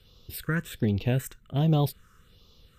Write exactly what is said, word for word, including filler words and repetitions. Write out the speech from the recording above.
Scratch Screencast, I'm Al.